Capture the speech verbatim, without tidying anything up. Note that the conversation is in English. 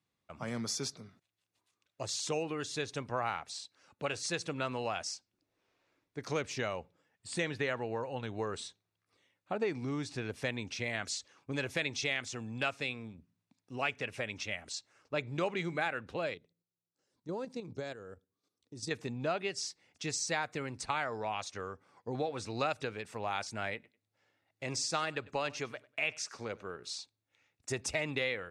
I am a system. A solar system, perhaps, but a system nonetheless. The Clip Show, same as they ever were, only worse. How do they lose to the defending champs when the defending champs are nothing like the defending champs? Like nobody who mattered played. The only thing better is if the Nuggets just sat their entire roster, or what was left of it for last night, and signed a bunch of ex-Clippers to ten-dayers.